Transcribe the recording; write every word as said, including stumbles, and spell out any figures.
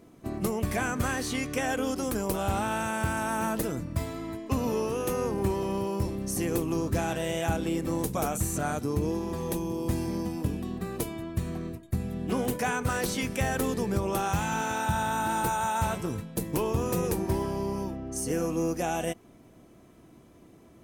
Nunca mais te quero do meu lado. uh, uh, uh. Seu lugar é ali no passado. Nunca mais te quero do meu lado. uh, uh. Seu lugar é